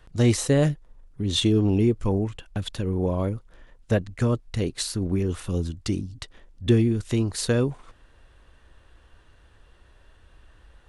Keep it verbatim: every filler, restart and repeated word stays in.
They say, resumed Leopold after a while, that God takes the will for the deed. Do you think so?